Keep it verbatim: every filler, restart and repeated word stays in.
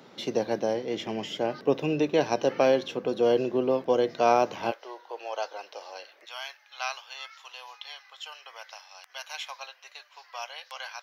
বেশি দেখা দেয় এই সমস্যা। প্রথম দিকে হাতে পায়ের ছোট জয়েন্টগুলো, পরে কাঁধ, হাঁটু, কোমর আক্রান্ত হয়। জয়েন্ট লাল হয়ে ফুলে ওঠে, প্রচন্ড ব্যথা হয়। ব্যথা সকালের দিকে খুব বাড়ে, পরে হাত